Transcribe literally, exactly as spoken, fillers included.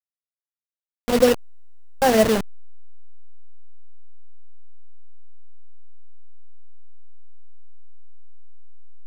No volví a verlo.